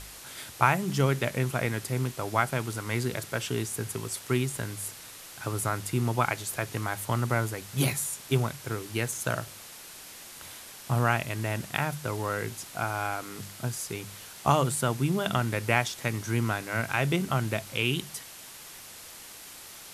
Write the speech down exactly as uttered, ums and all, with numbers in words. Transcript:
But I enjoyed their in-flight entertainment. The Wi-Fi was amazing, especially since it was free. Since I was on T-Mobile, I just typed in my phone number. I was like, yes, it went through. Yes, sir. All right, and then afterwards, um, let's see. Oh, so we went on the Dash ten Dreamliner. I've been on the eight.